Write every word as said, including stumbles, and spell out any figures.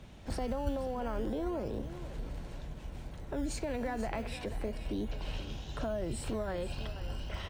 because I don't know what I'm doing. I'm just gonna grab the extra fifty, cause like